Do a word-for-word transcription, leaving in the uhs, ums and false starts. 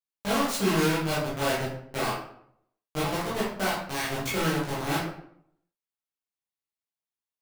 Elsewhere multiplied dot. The multiple dot line material for that.